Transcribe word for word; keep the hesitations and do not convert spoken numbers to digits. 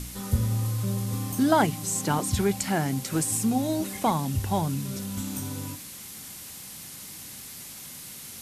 Life starts to return to a small farm pond.